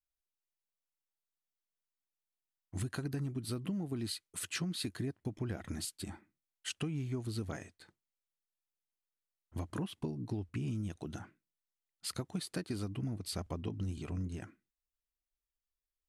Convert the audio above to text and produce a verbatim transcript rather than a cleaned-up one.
Вы когда-нибудь задумывались, в чем секрет популярности? Что ее вызывает? Вопрос был глупее некуда. С какой стати задумываться о подобной ерунде?